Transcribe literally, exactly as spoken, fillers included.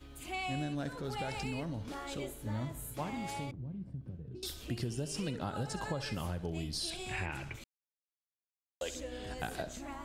and then life goes back to normal. So, you know, why do you think? Why do you think that is? Because that's something. I, that's a question I've always had. Like. I,